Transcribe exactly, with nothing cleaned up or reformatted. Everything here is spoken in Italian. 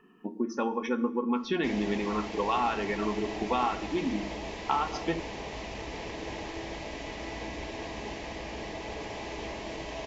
con cui stavo facendo formazione che mi venivano a trovare, che erano preoccupati, quindi aspettavo